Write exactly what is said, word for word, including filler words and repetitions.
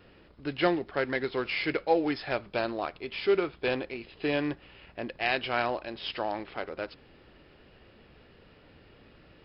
the Jungle Pride Megazord should always have been like. It should have been a thin and agile and strong fighter. That's